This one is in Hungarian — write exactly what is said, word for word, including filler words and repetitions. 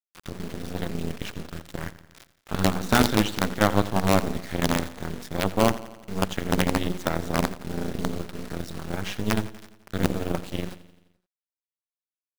az eredmények is mutatják. A számszerűsítőnek a hatvanharmadik helyen értem célba, nagyságra meg négyszázzal indultunk ezen a versenyen. Körülbelül aki